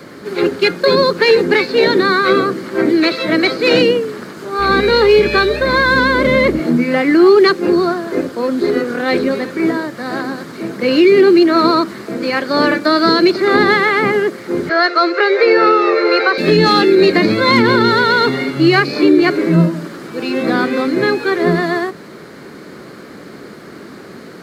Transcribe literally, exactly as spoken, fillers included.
Inquietud que impresiona, me estremecí al oír cantar. La luna fue con su rayo de plata que iluminó de ardor todo mi ser. Se comprendió mi pasión, mi deseo, y así me habló, brindándome un querer.